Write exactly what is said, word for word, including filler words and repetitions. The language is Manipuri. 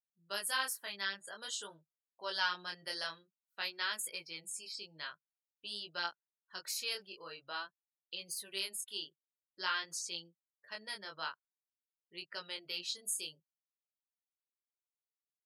ꯕꯖꯥꯖ ꯐꯥꯏꯅꯥꯟꯁ ꯑꯃꯁꯨꯡ ꯀꯣꯂꯥꯃꯟꯗꯂꯝ ꯐꯥꯏꯅꯥꯟꯁ ꯑꯦꯖꯦꯟꯁꯤꯁꯤꯡꯅ ꯄꯤꯕ ꯍꯛꯁꯦꯜꯒꯤ ꯑꯣꯏꯕ ꯏꯟꯁꯨꯔꯦꯟꯁꯀꯤ ꯄ꯭ꯂꯥꯟꯁꯤꯡ ꯈꯟꯅꯅꯕ ꯔꯤꯀꯃꯦꯟꯗꯦꯁꯟꯁꯤꯡ